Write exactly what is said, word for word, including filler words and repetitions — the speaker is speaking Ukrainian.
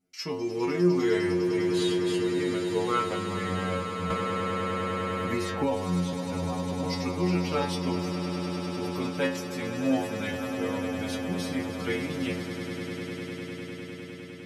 що говорили зі своїми колегами військовими, зокрема, тому що дуже часто в контексті мовних дискусій в Україні